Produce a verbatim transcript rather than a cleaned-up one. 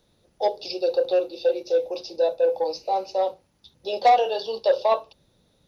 opt judecători diferiți ai Curții de Apel Constanța, din care rezultă faptul